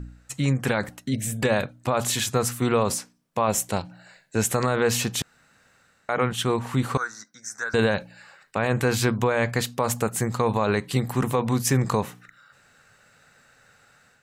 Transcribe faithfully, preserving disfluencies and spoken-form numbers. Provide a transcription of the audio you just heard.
Intrakt X D. Patrzysz na swój los. Pasta. Zastanawiasz się, czy Karol, czy o chuj chodzi. X D D. Pamiętasz, że była jakaś pasta cynkowa, ale kim kurwa był Cynkow?